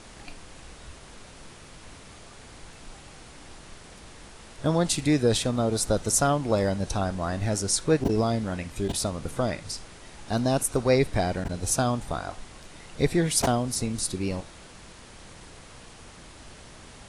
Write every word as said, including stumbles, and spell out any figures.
And once you do this, you'll notice that the sound layer on the timeline has a squiggly line running through some of the frames, and that's the wave pattern of the sound file. If your sound seems to be